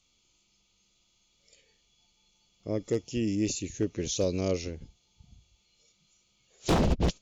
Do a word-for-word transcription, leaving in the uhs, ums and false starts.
а какие есть еще персонажи